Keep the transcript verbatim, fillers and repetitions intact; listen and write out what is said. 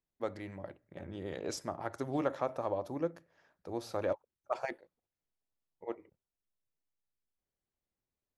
يبقى جرين مايل. يعني اسمع، هكتبه لك حتى، هبعته لك تبص عليه. أول حاجة قول لي.